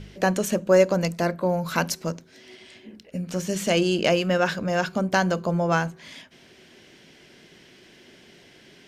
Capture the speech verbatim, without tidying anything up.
tanto se puede conectar con un hotspot. Entonces ahí, ahí me vas, me vas contando cómo vas.